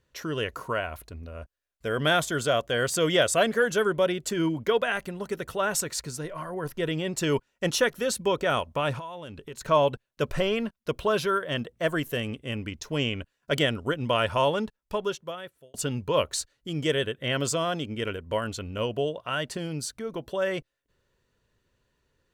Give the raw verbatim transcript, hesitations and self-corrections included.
truly a craft, and uh, there are masters out there. So yes, I encourage everybody to go back and look at the classics because they are worth getting into. And check this book out by Holland. It's called The Pain, the Pleasure, and Everything in Between. Again, written by Holland, published by Fulton Books. You can get it at Amazon, you can get it at Barnes and Noble, iTunes, Google Play.